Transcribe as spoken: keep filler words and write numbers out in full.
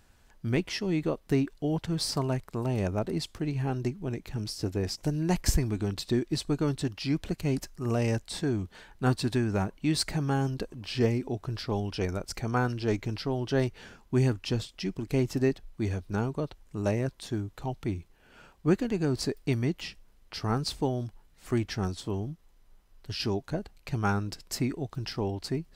Make sure you got the auto select layer. That is pretty handy when it comes to this. The next thing we're going to do is we're going to duplicate layer two. Now to do that, use Command J or Control J. That's Command J, Control J. We have just duplicated it. We have now got layer two copy. We're going to go to Image, Transform, Free Transform. The shortcut, Command T or Control T.